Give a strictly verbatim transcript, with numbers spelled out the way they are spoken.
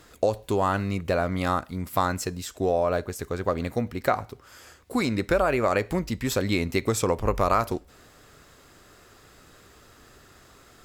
otto anni della mia infanzia di scuola e queste cose qua, viene complicato. Quindi per arrivare ai punti più salienti, e questo l'ho preparato